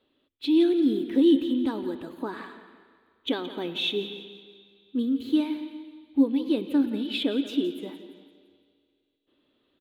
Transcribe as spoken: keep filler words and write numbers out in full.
只有你可以听到我的话，召唤师。明天我们演奏哪首曲子？